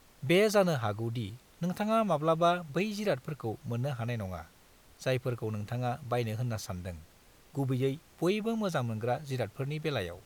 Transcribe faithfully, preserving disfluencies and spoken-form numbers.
बे जानो हागौ दि नोंथाङा माब्लाबा बै जिरादफोरखौ मोननो हानाय नङा, जायफोरखौ नोंथाङा बायनो होन्ना सान्दों, गुबैयै बयबो मोजां मोनग्रा जिरादफोरनि बेलायाव।